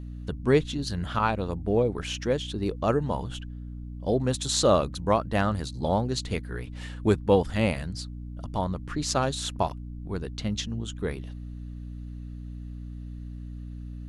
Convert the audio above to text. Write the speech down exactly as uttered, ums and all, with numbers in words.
The breeches and hide of the boy were stretched to the uttermost. Old Mister Suggs brought down his longest hickory, with both hands, upon the precise spot where the tension was greatest.